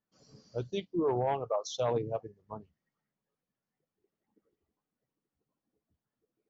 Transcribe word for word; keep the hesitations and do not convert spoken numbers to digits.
I think we were wrong about Sally having the money.